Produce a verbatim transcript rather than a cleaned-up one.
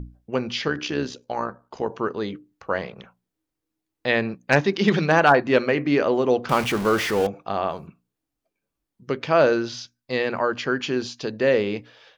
when churches aren't corporately praying. And I think even that idea may be a little controversial um, because in our churches today,